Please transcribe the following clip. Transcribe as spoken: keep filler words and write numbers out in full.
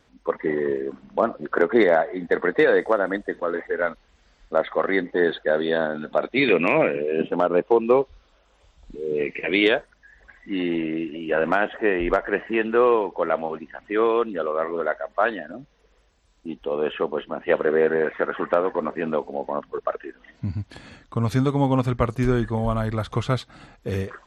porque, bueno, yo creo que interpreté adecuadamente cuáles eran las corrientes que había en el partido, ¿no? Ese mar de fondo eh, que había, y, y además que iba creciendo con la movilización y a lo largo de la campaña, ¿no? Y todo eso pues me hacía prever ese resultado conociendo cómo conozco el partido. Uh-huh. Conociendo cómo conoce el partido y cómo van a ir las cosas, eh,